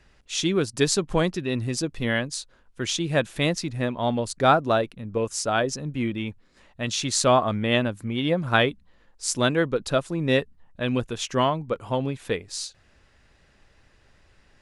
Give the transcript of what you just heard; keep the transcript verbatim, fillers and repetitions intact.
She was disappointed in his appearance, for she had fancied him almost godlike in both size and beauty, and she saw a man of medium height, slender but toughly knit, and with a strong but homely face.